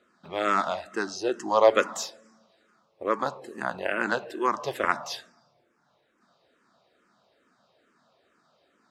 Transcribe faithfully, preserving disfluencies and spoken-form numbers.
اهتزت وربت، ربت يعني علت وارتفعت.